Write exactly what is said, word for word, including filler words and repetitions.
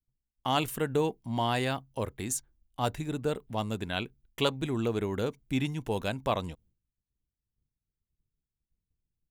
Alfredo മായ Ortiz അധികൃതർ വന്നതിനാൽ ക്ലബ്ബിലുള്ളവരോട് പിരിഞ്ഞുപോകാൻ പറഞ്ഞു.